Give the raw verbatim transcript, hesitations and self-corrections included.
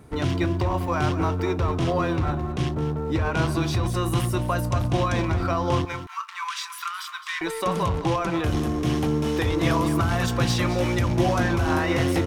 Нет кентов и одна ты довольна. Я разучился засыпать спокойно. Холодный пот мне очень страшно пересохло в горле. Ты не узнаешь, почему мне больно, а я тебе